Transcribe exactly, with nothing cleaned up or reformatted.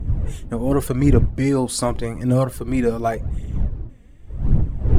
in order for me to build something, in order for me to like